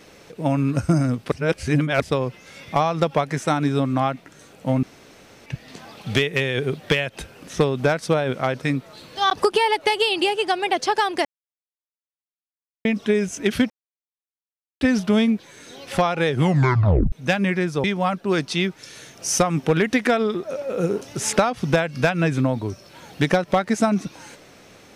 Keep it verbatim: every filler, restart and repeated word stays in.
on press so all the Pakistanis are not on path. So that's why I think. तो आपको क्या लगता है कि इंडिया की गवर्नमेंट अच्छा काम कर रही है? If it is doing for a human, then it is. We want to achieve some political uh, stuff that then is no good, because Pakistan